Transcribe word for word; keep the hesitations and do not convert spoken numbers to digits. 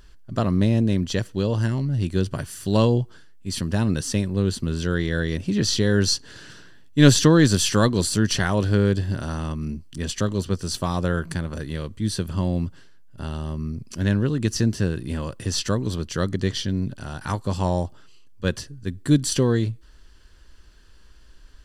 about a man named Jeff Wilhelm. He goes by Flo. He's from down in the Saint Louis, Missouri area, and he just shares, you know, stories of struggles through childhood, um, you know, struggles with his father, kind of a, you know, abusive home, um, and then really gets into, you know, his struggles with drug addiction, uh, alcohol, but the good story